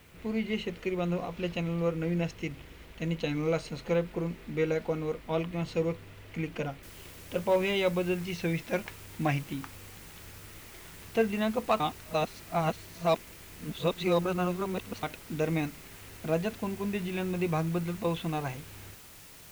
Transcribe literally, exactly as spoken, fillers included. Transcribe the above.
पूर्वी जे शेतकरी बांधव आपल्या चॅनलवर नवीन असतील त्यांनी चॅनलला सबस्क्राईब करून बेल आयकॉनवर ऑल किंवा सर्व क्लिक करा। तर पाहूया याबद्दलची सविस्तर माहिती। तर दिनांक पाच दरम्यान राज्यात कोणकोणत्या जिल्ह्यांमध्ये भागबद्दल पाऊस होणार आहे।